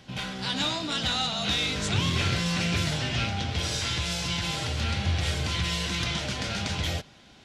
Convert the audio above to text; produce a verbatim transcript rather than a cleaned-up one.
I know my love ain't true.